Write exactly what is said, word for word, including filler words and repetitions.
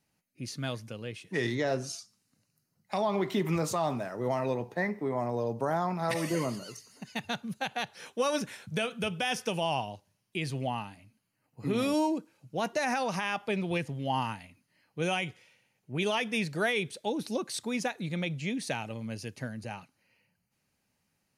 He smells delicious. Yeah, you guys. How long are we keeping this on there? We want a little pink. We want a little brown. How are we doing this? What was the the best of all is wine. Mm. Who? What the hell happened with wine? We're like, we like these grapes. Oh, look, squeeze out. You can make juice out of them, as it turns out.